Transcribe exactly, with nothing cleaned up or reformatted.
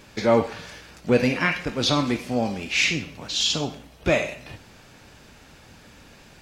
ago, where the act that was on before me, she was so bad.